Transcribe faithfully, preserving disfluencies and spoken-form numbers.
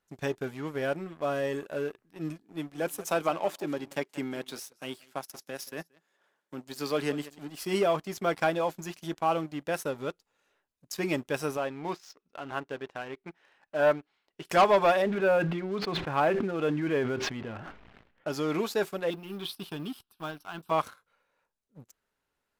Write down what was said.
ein Pay-Per-View werden, weil äh, in, in letzter Zeit waren oft immer die Tag-Team-Matches eigentlich fast das Beste. Und wieso soll hier nicht, ich sehe hier auch diesmal keine offensichtliche Paarung, die besser wird, zwingend besser sein muss anhand der Beteiligten. Ähm, ich glaube aber entweder die Usos behalten oder New Day wird's wieder. Also Rusev und Aiden English sicher nicht, weil es einfach